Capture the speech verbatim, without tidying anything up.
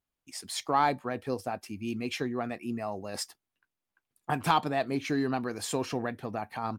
subscribe, red pills dot t v. Make sure you're on that email list. On top of that, make sure you're a member of the social red pill dot com